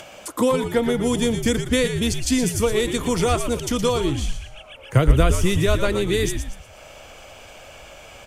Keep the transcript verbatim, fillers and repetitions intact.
Сколько мы будем терпеть бесчинство этих ужасных чудовищ? Когда съедят они весь